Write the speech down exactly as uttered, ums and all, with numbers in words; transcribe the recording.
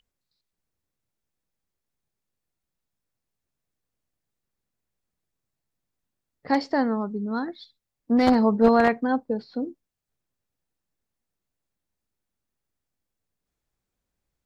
Kaç tane hobin var? Ne, hobi olarak ne yapıyorsun?